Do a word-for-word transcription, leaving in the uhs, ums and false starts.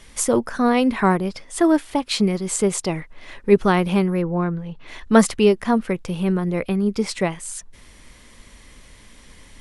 "So kind-hearted, so affectionate a sister," replied Henry warmly. "Must be a comfort to him under any distress."